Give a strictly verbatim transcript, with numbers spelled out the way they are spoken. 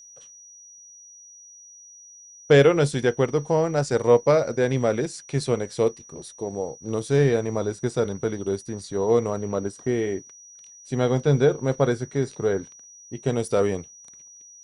Pero no estoy de acuerdo con hacer ropa de animales que son exóticos, como, no sé, animales que están en peligro de extinción o animales que, si me hago entender, me parece que es cruel y que no está bien.